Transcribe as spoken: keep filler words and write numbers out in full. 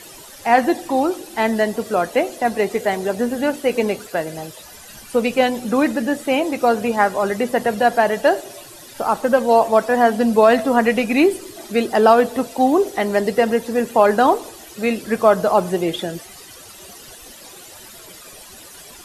as it cools, and then to plot a temperature time graph. This is your second experiment. So we can do it with the same because we have already set up the apparatus. So after the wa water has been boiled to one hundred degrees, we'll allow it to cool, and when the temperature will fall down, we'll record the observations.